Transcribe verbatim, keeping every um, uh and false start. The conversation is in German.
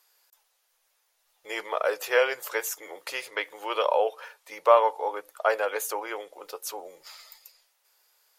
Neben Altären, Fresken und Kirchenbecken wurde auch die Barock-Orgel einer Restaurierung unterzogen.